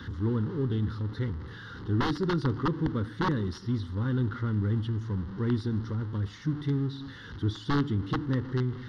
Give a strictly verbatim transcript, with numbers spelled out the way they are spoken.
of law and order in Gauteng. The residents are crippled by fear as these violent crime ranging from brazen drive-by shootings to a surge in kidnapping